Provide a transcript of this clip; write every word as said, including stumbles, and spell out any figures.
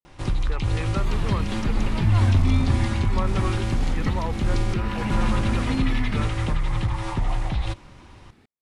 Ya evden ne zaman çıktım? İhtimalle böyle yanıma alacaktı.